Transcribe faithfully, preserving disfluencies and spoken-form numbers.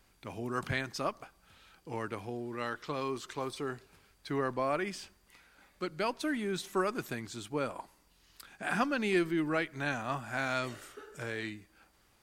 to hold our pants up or to hold our clothes closer to our bodies. But belts are used for other things as well. How many of you right now have a